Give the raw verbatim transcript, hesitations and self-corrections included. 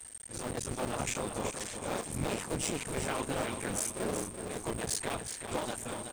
Nicméně jsem tam nenašel to. V mých očích Visual Icons jako dneska to N F L